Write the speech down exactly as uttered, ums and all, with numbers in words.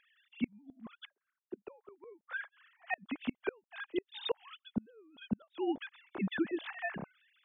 He moved. The dog awoke, and Dickie felt its soft nose nuzzled into his hand.